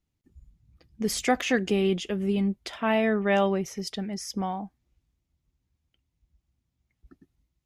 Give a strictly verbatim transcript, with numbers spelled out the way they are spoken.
The structure gauge of the entire railway system is small.